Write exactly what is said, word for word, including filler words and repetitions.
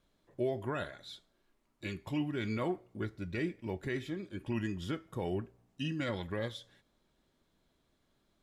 or grass. Include a note with the date, location, including zip code, email address,